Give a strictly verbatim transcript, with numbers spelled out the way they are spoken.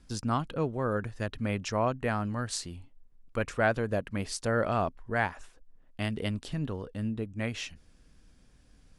is not a word that may draw down mercy, but rather that may stir up wrath and enkindle indignation.